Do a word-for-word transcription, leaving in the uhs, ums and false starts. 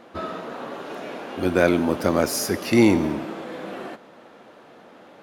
من المتمسكين